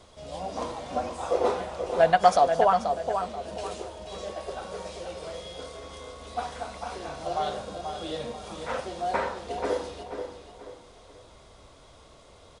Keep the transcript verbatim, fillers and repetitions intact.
Lần nắp đó sọp khoan sọp khoan